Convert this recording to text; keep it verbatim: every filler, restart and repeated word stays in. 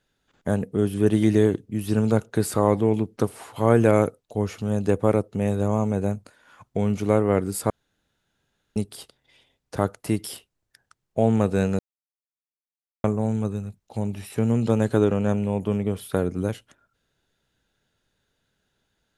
Yani özveriyle yüz yirmi dakika sahada olup da hala koşmaya, depar atmaya devam eden oyuncular vardı. Teknik, taktik olmadığını, olmadığını, kondisyonun da ne kadar önemli olduğunu gösterdiler.